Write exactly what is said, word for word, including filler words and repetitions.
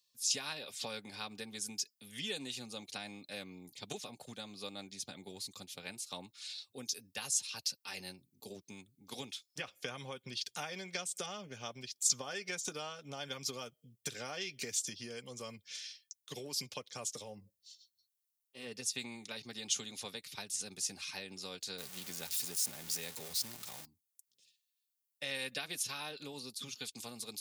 Spezialfolgen haben, denn wir sind wieder nicht in unserem kleinen ähm, Kabuff am Kudamm, sondern diesmal im großen Konferenzraum. Und das hat einen guten Grund. Ja, wir haben heute nicht einen Gast da, wir haben nicht zwei Gäste da, nein, wir haben sogar drei Gäste hier in unserem großen Podcast-Raum. Äh, deswegen gleich mal die Entschuldigung vorweg, falls es ein bisschen hallen sollte. Wie gesagt, wir sitzen in einem sehr großen Raum. Äh, da wir zahllose Zuschriften von unseren